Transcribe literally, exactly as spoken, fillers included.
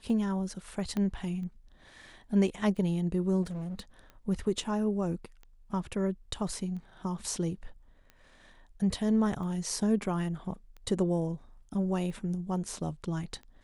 shocking hours of fret and pain, and the agony and bewilderment with which I awoke after a tossing half-sleep, and turned my eyes so dry and hot to the wall, away from the once-loved light,